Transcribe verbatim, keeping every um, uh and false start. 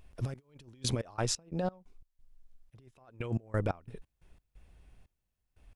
Am I going to lose my eyesight now? And he thought no more about it.